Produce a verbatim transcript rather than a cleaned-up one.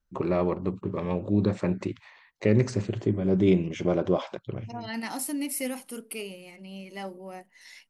كلها برضه بتبقى موجودة، فانت كأنك سافرتي بلدين مش بلد واحدة كمان يعني. اه انا اصلا نفسي اروح تركيا، يعني لو